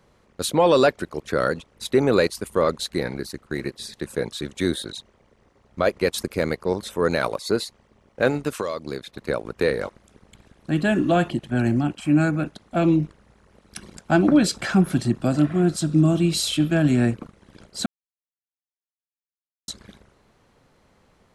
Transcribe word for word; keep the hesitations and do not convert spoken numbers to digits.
A small electrical charge stimulates the frog's skin to secrete its defensive juices. Mike gets the chemicals for analysis, and the frog lives to tell the tale. They don't like it very much, you know, but um, I'm always comforted by the words of Maurice Chevalier.